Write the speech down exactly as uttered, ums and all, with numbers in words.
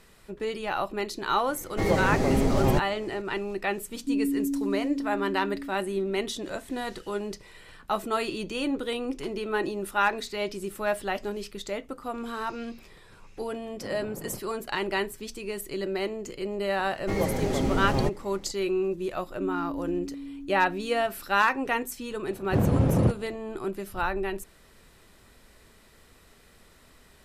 Ich bilde ja auch Menschen aus und Fragen ist bei uns allen ähm, ein ganz wichtiges Instrument, weil man damit quasi Menschen öffnet und auf neue Ideen bringt, indem man ihnen Fragen stellt, die sie vorher vielleicht noch nicht gestellt bekommen haben. Und ähm, es ist für uns ein ganz wichtiges Element in der ähm, systemischen Beratung, Coaching, wie auch immer. Und ja, wir fragen ganz viel, um Informationen zu gewinnen und wir fragen ganz